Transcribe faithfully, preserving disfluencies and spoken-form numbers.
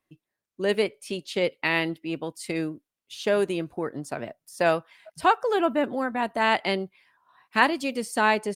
live it, teach it, and be able to show the importance of it. So talk a little bit more about that. And how did you decide to